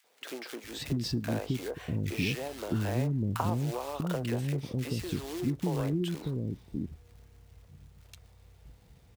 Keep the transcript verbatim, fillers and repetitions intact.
to introduce it uh, here. J'aimerais avoir un café. This is really polite too.